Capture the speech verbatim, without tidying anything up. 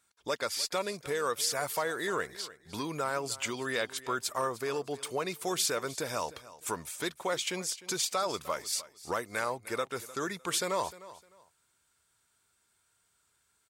Like a stunning pair of sapphire earrings, Blue Nile's jewelry experts are available twenty-four seven to help. From fit questions to style advice. Right now, get up to thirty percent off.